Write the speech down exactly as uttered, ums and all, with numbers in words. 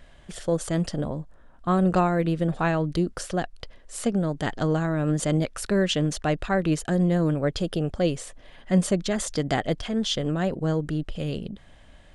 faithful sentinel, on guard even while Duke slept, signaled that alarums and excursions by parties unknown were taking place, and suggested that attention might well be paid.